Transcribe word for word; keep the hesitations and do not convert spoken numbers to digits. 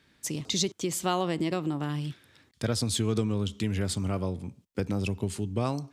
čiže tie svalové nerovnováhy. Teraz som si uvedomil, že tým, že ja som hrával pätnásť rokov futbal,